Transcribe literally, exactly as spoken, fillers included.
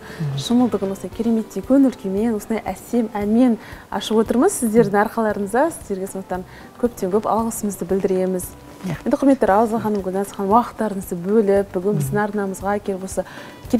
шымылдығын, осылай кереметтей көңіл күймен, осылай әсем әнмен ашып отырмыз. Сіздердің арқаларыңызда сіздерге сондықтан көптен көп алғысымызды білдіреміз. Енді құрметті Рауза ханым, Гүлназ ханым, уақыттарыңызды бөліп, бүгін біздің арнамызға келіп осы